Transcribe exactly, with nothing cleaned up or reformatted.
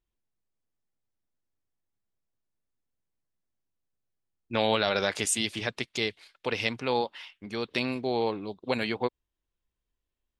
No, la verdad que sí. Fíjate que, por ejemplo, yo tengo, lo- bueno, yo juego